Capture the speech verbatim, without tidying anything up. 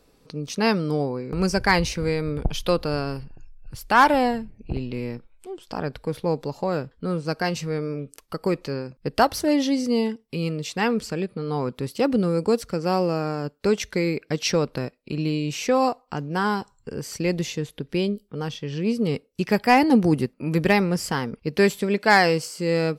Начинаем новый. Мы заканчиваем что-то старое или... Ну, старое такое слово плохое. Ну, заканчиваем какой-то этап своей жизни и начинаем абсолютно новый. То есть я бы Новый год сказала точкой отчета или еще одна следующая ступень в нашей жизни. И какая она будет, выбираем мы сами. И то есть, увлекаясь